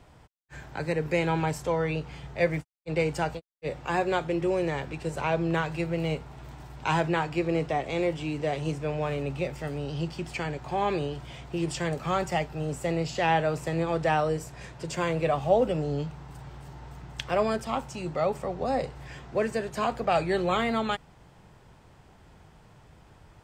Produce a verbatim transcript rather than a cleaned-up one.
I could have been on my story every day talking shit. I have not been doing that because I'm not giving it, I have not given it that energy that he's been wanting to get from me. He keeps trying to call me. He keeps trying to contact me, sending Shadow, sending Odalis to try and get a hold of me. I don't want to talk to you, bro. For what? What is there to talk about? You're lying on my